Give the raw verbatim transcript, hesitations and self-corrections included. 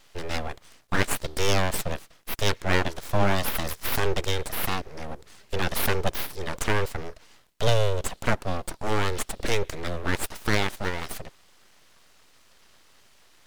and they would watch the deer sort of scamper out of the forest as the sun began to set, and they would, you know, the sun would, you know, turn from blue to purple to orange to pink, and they would watch the fireflies sort of